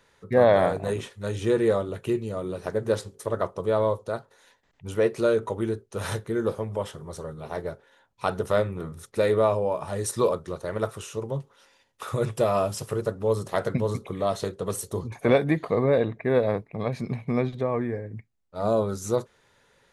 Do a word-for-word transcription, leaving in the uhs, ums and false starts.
تروح بقى يا نيج- نيجيريا ولا كينيا ولا الحاجات دي عشان تتفرج على الطبيعة بقى وبتاع. مش بعيد تلاقي قبيلة كيلو لحوم بشر مثلا ولا حاجة. حد فاهم، تلاقي بقى هو هيسلقك دلوقتي، هيعملك في الشوربة. وانت سفريتك باظت، حياتك باظت كلها عشان انت بس تهت. بس لا، دي قبائل كده ملهاش ملهاش دعوة بيها يعني. اه بالظبط.